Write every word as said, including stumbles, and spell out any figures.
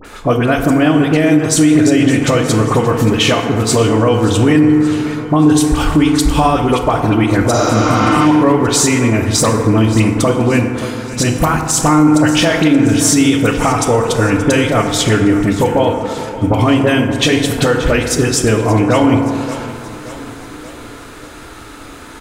I'll be left on my own again this week as A J tries to recover from the shock of the Sligo Rovers win. On this week's pod, we look back at the weekend's action and Connacht Rovers sealing a historical nineteen title win. Saint Pat's fans are checking to see if their passports are in date after securing European football, and behind them the chase for third place is still ongoing.